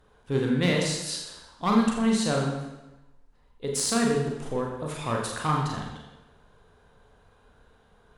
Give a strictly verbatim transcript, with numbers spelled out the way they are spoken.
Through the mists, on the twenty-seventh, it sighted the port of Heart's Content.